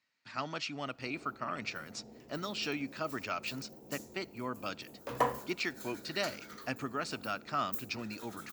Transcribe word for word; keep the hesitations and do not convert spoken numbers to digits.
how much you want to pay for car insurance, and they'll show you coverage options that fit your budget. Get your quote today at Progressive dot com to join the over